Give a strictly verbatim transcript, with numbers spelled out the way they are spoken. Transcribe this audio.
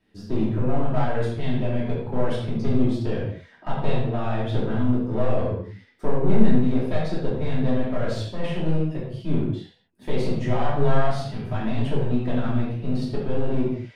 The coronavirus pandemic, of course, continues to upend lives around the globe. For women, the effects of the pandemic are especially acute, facing job loss and financial and economic instability.